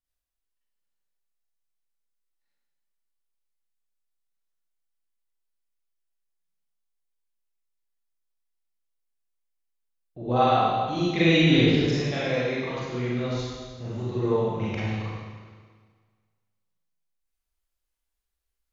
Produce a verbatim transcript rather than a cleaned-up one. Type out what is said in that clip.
Wow, increíble. Usted se encarga de construirnos un futuro mecánico.